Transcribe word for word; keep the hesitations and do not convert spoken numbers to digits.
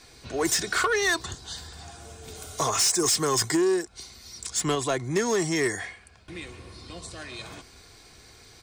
Boy, to the crib. Oh, it still smells good. Smells like new in here. Don't start it, y'all.